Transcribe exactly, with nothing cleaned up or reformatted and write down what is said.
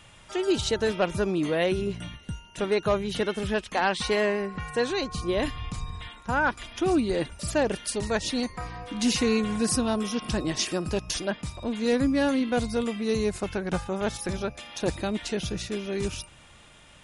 Oczywiście, to jest bardzo miłe i człowiekowi się to troszeczkę aż się chce żyć, nie? Tak, czuję w sercu. Właśnie dzisiaj wysyłam życzenia świąteczne. Uwielbiam i bardzo lubię je fotografować, także czekam, cieszę się, że już